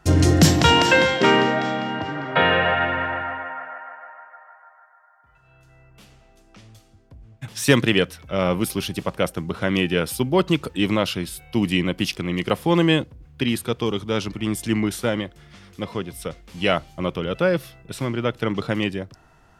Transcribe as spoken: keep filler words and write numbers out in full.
Всем привет! Вы слышите подкаст эр бэ ха Медиа «Субботник», и в нашей студии, напичканной микрофонами, три из которых даже принесли мы сами, находится я, Анатолий Атаев, эс эм эм-редактор эр бэ ха Медиа.